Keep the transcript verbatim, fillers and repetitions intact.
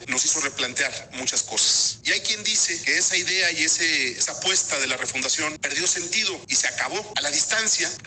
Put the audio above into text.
nos hizo replantear muchas cosas. Y hay quien dice que esa idea y ese, esa apuesta de la refundación perdió sentido y se acabó. A la distancia,